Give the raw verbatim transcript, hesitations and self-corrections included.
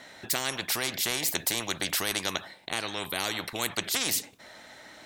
time to trade Chase, the team would be trading him at a low value point. But geez,